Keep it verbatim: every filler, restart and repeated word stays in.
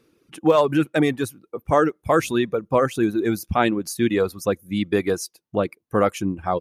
Well, just I mean, just part partially, but partially it was, it was Pinewood Studios was like the biggest like production house